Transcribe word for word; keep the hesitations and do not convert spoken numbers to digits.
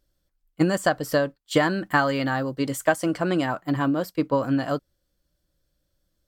In this episode, Jem, Allie, and I will be discussing coming out and how most people in the L G B T